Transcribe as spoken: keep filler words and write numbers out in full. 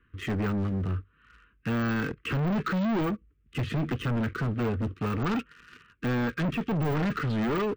bir anlamda. Ee, kendini kızıyor. Kesinlikle kendine kızdığı noktalar var. Ee, en çok da babaya kızıyor.